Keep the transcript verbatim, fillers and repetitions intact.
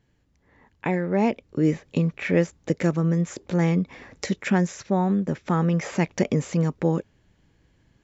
I read with interest the government's plan to transform the farming sector in Singapore